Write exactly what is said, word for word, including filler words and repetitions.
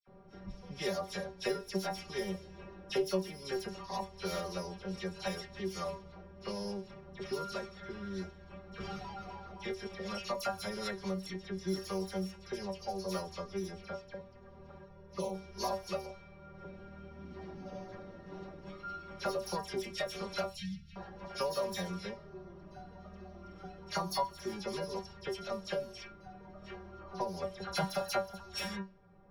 Yeah, okay. This is actually takes a few minutes half the level to get higher speed run. So if you would like to get this game at top, I highly recommend you to do so since pretty much all the levels are really interesting. So, last level. Teleport to the edge of that. Throw down Henry. Come up to the middle of the tent. Oh my god.